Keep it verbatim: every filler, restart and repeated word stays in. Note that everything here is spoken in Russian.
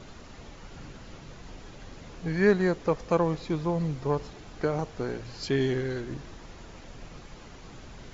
Виолетта, второй сезон, двадцать пятая серия.